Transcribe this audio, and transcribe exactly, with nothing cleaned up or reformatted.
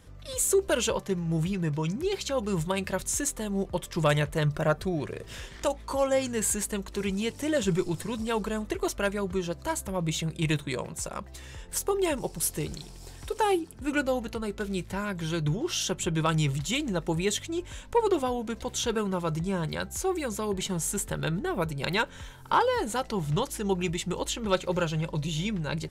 I super, że o tym mówimy, bo nie chciałbym w Minecraft systemu odczuwania temperatury. To kolejny system, który nie tyle, żeby utrudniał grę, tylko sprawiałby, że ta stałaby się irytująca. Wspomniałem o pustyni. Tutaj wyglądałoby to najpewniej tak, że dłuższe przebywanie w dzień na powierzchni powodowałoby potrzebę nawadniania, co wiązałoby się z systemem nawadniania, ale za to w nocy moglibyśmy otrzymywać obrażenia od zimna, gdzie